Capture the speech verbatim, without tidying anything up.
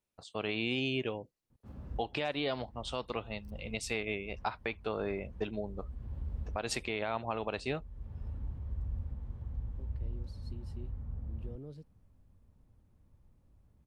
sobrevivir o, o qué haríamos nosotros en, en ese aspecto de- del mundo. ¿Te parece que hagamos algo parecido? Ok, sí, sí. Yo no sé